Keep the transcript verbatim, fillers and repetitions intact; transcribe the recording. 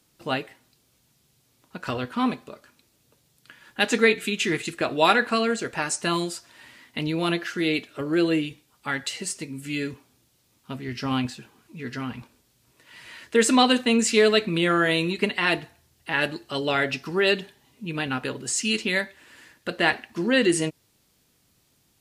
like a color comic book. That's a great feature if you've got watercolors or pastels and you want to create a really artistic view of your drawings, your drawing. There's some other things here like mirroring. You can add, add a large grid. You might not be able to see it here, but that grid is in